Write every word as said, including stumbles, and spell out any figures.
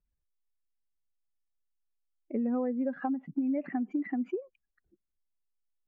اللي هو زيرو خمسة اتنين خمسين خمسين.